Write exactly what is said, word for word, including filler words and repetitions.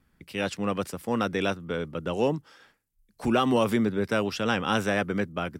קריית שמונה בצפון, עד אילת בדרום, כולם אוהבים את בית"ר ירושלים, אז זה היה באמת